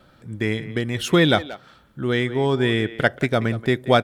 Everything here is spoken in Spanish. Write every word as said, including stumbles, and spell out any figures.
de Venezuela, luego de prácticamente cuatro